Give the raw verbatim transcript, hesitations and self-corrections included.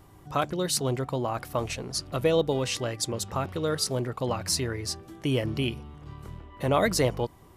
Popular cylindrical lock functions, available with Schlag's most popular cylindrical lock series, the N D. In our example,